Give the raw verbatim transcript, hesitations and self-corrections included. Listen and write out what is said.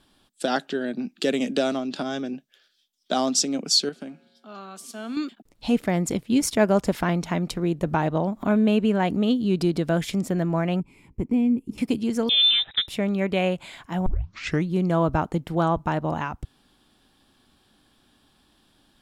factor in getting it done on time and balancing it with surfing. Awesome. Hey friends, if you struggle to find time to read the Bible, or maybe like me, you do devotions in the morning, but then you could use a little scripture in your day, I want to make sure you know about the Dwell Bible app.